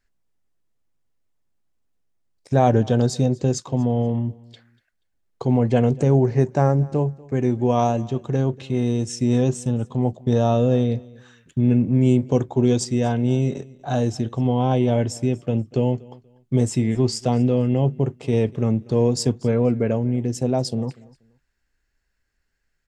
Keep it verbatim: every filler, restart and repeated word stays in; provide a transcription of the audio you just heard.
Claro, ya no sientes como, como ya no te urge tanto, pero igual yo creo que sí debes tener como cuidado de n- ni por curiosidad ni a decir como, ay, a ver si de pronto me sigue gustando o no, porque de pronto se puede volver a unir ese lazo, ¿no?